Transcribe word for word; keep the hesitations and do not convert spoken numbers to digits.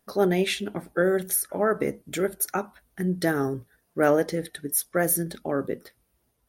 The inclination of Earth's orbit drifts up and down relative to its present orbit.